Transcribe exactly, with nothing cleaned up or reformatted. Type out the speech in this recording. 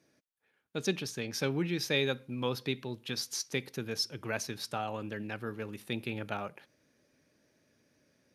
That's interesting. So would you say that most people just stick to this aggressive style and they're never really thinking about